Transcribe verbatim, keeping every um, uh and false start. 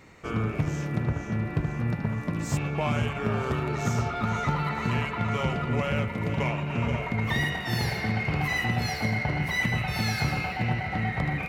Spiders in the web.